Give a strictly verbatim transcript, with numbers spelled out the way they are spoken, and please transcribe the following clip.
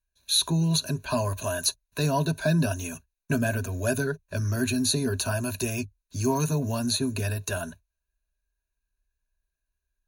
Schools and power plants, they all depend on you. No matter the weather, emergency, or time of day, you're the ones who get it done.